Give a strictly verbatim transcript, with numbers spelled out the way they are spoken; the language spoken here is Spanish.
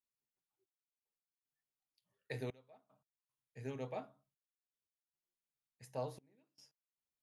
¿Es de Europa? ¿Es de Europa? ¿Estados Unidos?